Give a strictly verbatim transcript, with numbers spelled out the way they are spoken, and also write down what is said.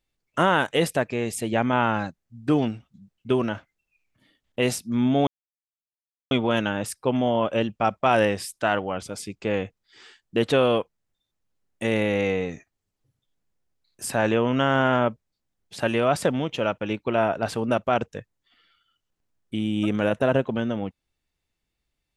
Ah, esta que se llama Dune, Duna. Es muy, muy buena. Es como el papá de Star Wars. Así que, de hecho, eh, salió una, salió hace mucho la película, la segunda parte. Y en verdad te la recomiendo mucho.